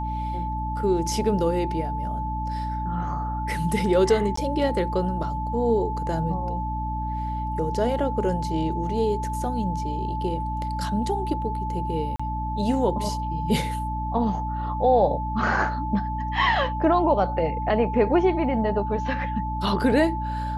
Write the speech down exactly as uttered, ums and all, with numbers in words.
그 지금 너에 비하면. 아. 근데 여전히 챙겨야 될 거는 많고 그다음에 또 어. 여자애라 그런지 우리 애의 특성인지 이게 감정 기복이 되게 이유 없이 어. 어. 그런 것 같아. 아니 백오십 일인데도 벌써 그래. 아 그래?